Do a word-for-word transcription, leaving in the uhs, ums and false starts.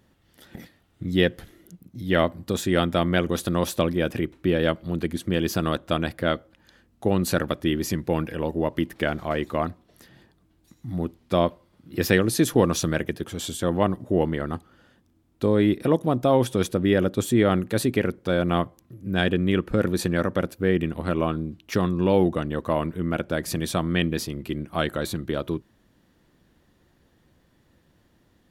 Jep, ja tosiaan tämä on melkoista nostalgiatrippiä, ja mun tekisi mieli sanoa, että tämä on ehkä konservatiivisin Bond-elokuva pitkään aikaan. Mutta, ja se ei ole siis huonossa merkityksessä, se on vaan huomiona. Toi elokuvan taustoista vielä tosiaan käsikirjoittajana näiden Neil Purvisin ja Robert Wadein ohella on John Logan, joka on ymmärtääkseni Sam Mendesinkin aikaisempia tut-